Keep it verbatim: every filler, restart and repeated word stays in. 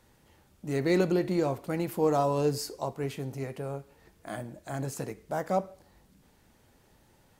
The availability of twenty-four hours operation theatre and anesthetic backup,